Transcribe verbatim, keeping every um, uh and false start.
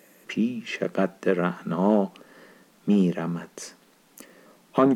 پیش قد رعنا می رمد. آن